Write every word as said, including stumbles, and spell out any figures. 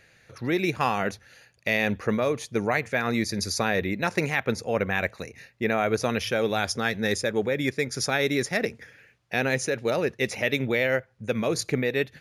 really hard and promote the right values in society, nothing happens automatically. You know, I was on a show last night and they said, well, where do you think society is heading? And I said, well, it, it's heading where the most committed